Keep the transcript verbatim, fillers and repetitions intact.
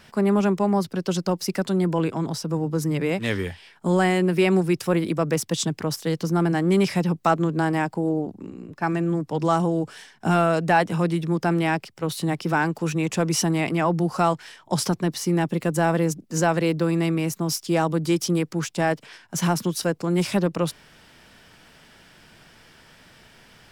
Ako nemôžem pomôcť, pretože toho psíka to neboli, on o sebe vôbec nevie. Nevie. Len vie mu vytvoriť iba bezpečné prostredie. To znamená nenechať ho padnúť na nejakú kamennú podlahu, uh, dať, hodiť mu tam nejaký, proste nejaký vánkuš, niečo, aby sa ne, neobúchal. Ostatné psy napríklad zavrieť, zavrieť do inej miestnosti alebo deti nepúšťať, zhasnúť svetlo, nechať ho proste.